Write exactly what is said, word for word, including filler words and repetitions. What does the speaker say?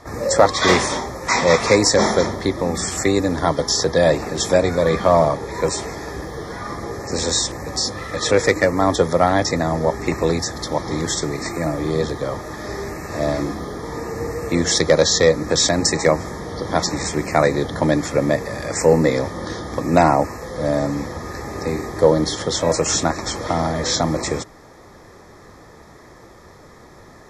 To actually uh, cater for people's feeding habits today is very, very hard, because there's a, it's a terrific amount of variety now in what people eat to what they used to eat, you know, years ago. Um, you used to get a certain percentage of the passengers we carried who'd come in for a, a full meal, but now um, they go in for sort of snacks, pies, sandwiches.